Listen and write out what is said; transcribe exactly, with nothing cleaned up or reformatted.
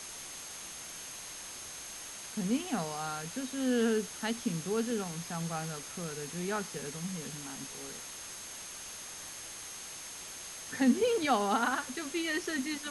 肯定有啊，就是还挺多这种相关的课的，就是要写的东西也是蛮多的。肯定有啊，就毕业设计师